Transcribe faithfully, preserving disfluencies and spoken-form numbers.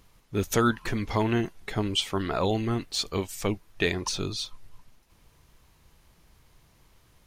The third component comes from elements of folk dances.